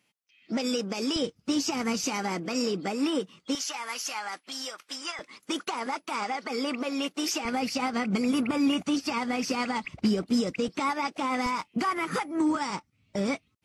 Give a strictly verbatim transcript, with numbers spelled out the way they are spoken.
Belly belly, di shava shava, belly belly, di shava shava, pio pio, di cava cava, belly belly, di shava shava, belly belly, di shava shava, pio pio, di cava cava, gonna hot mua. Eh?